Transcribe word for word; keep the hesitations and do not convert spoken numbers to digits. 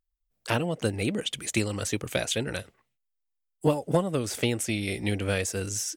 I don't want the neighbors to be stealing my super fast internet. Well, one of those fancy new devices